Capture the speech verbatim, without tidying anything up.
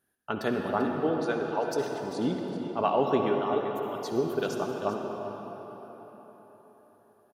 Antenne Brandenburg sendet hauptsächlich Musik, aber auch regionale Informationen für das Land Brandenburg.